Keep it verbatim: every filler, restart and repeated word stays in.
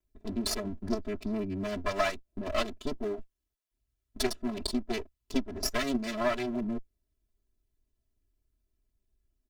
and do something good for the community, man. But like the other people just want to keep it keep it the same, man. All they want to